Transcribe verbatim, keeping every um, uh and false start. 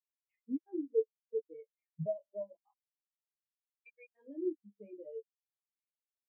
not even stupid, but go on. And let me just say this.